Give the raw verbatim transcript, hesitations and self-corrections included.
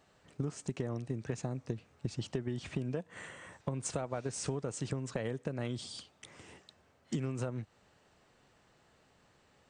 lustige und interessante Geschichte, wie ich finde. Und zwar war das so, dass sich unsere Eltern eigentlich in unserem